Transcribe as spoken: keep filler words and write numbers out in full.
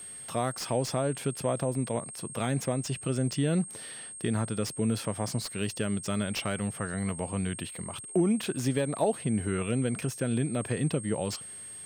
Beitragshaushalt für zweitausenddreiundzwanzig präsentieren. Den hatte das Bundesverfassungsgericht ja mit seiner Entscheidung vergangene Woche nötig gemacht. Und Sie werden auch hinhören, wenn Christian Lindner per Interview aus